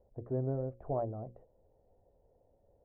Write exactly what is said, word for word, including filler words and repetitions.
the glimmer of twilight.